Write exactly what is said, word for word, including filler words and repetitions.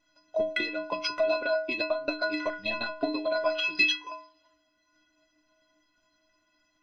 Cumplieron con su palabra y la banda californiana pudo grabar su disco.